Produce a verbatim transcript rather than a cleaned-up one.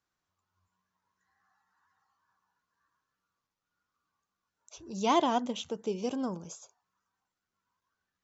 Я рада что ты вернулась